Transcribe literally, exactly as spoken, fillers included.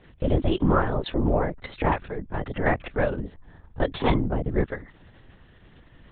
It is eight miles from Warwick to Stratford by the direct road, but ten by the river.